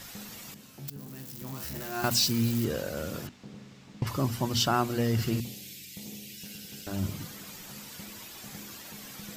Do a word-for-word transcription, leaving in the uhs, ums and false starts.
op dit moment de jonge generatie, uh, op de kant van de samenleving. Uh,